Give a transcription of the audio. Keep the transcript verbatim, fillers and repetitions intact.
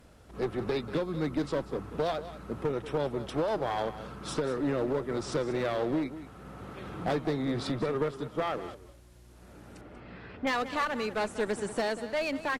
If the government gets off the butt and put a twelve and twelve hour instead of, you know, working a seventy hour week, I think you see better arrested drivers. Now, Academy Bus Services says that they, in fact,